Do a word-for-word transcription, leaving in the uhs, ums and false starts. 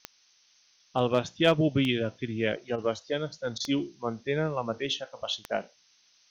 El bestiar boví de cria i el bestiar en extensiu mantenen la mateixa capacitat.